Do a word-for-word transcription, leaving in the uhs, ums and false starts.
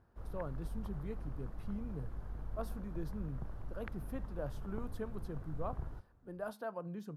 Historien, det synes jeg virkelig bliver pinende. Også fordi det er sådan, det er rigtig fedt, det der sløve tempo til at bygge op, men det er også der, hvor den ligesom